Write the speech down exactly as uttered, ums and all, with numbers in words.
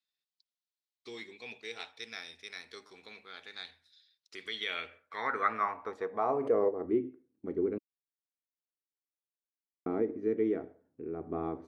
Tôi cũng có một kế hoạch thế này, thế này, tôi cũng có một kế hoạch thế này. Thì bây giờ có đồ ăn ngon tôi sẽ báo cho bà biết, mà chủ đang ở Algeria là bà